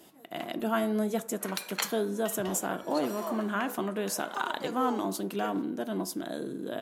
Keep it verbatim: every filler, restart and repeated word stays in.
Du har en jätte, jättevacker tröja. Så är man så här, oj, var kommer den här ifrån? Och då är det så här, ah, det var någon som glömde den hos mig.